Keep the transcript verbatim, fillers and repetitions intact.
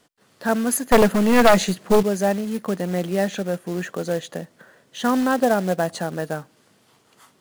تماس تلفنی رشیدپور با زنی که کد ملی‌اش را به فروش گذاشته. شام ندارم به بچه‌م بدم.